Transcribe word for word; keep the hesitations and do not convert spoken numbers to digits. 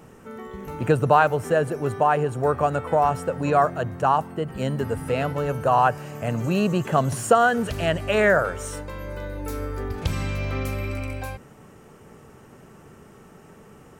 Because the Bible says it was by His work on the cross that we are adopted into the family of God and we become sons and heirs.